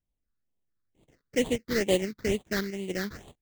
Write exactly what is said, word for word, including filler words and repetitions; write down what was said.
Teşekkür ederim. Keyiflendim biraz.